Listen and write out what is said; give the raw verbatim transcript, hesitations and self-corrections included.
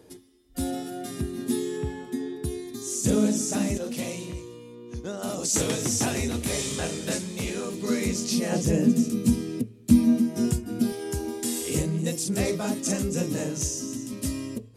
Suicidal Kane, oh Suicidal Kane, and the new breeze chatted in its Maybach tenderness.